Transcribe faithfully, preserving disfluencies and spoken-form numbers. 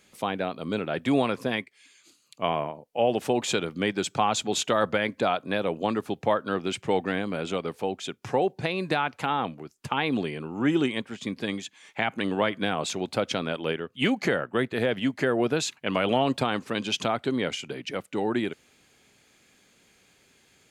find out in a minute. I do want to thank uh, all the folks that have made this possible. Star Bank dot net, a wonderful partner of this program, as are the folks at propane dot com with timely and really interesting things happening right now. So we'll touch on that later. UCare, great to have UCare with us. And my longtime friend just talked to him yesterday, Jeff Doherty at